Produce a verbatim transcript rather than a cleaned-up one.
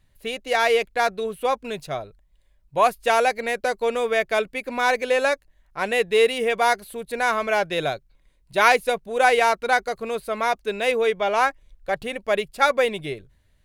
स्थिति आइ एकटा दुःस्वप्न छल। बस चालक ने तऽ कोनो वैकल्पिक मार्ग लेलक आ ने देरी हेबाक सूचना हमरा देलक, जाहिसँ पूरा यात्रा कखनो समाप्त नहि होइवला कठिन परीक्षा बनि गेल।